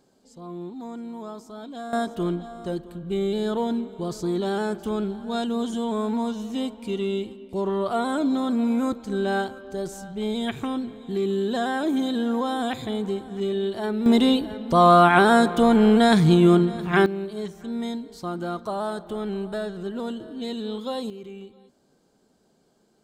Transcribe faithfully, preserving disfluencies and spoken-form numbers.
صوم وصلاة تكبير وصلاة ولزوم الذكر قرآن يتلى تسبيح لله الواحد ذي الأمر طاعات نهي عن إثم صدقات بذل للغير.